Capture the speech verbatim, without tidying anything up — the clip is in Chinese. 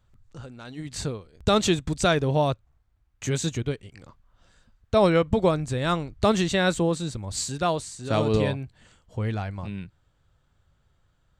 很难预测。当其实不在的话，爵士绝对赢啊。但我觉得不管怎样，当其实现在说是什么十到十二天回来嘛，嗯，